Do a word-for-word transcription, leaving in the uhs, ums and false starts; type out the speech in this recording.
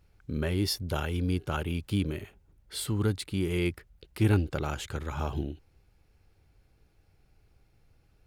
میں اس دائمی تاریکی میں سورج کی ایک کرن تلاش کر رہا ہوں۔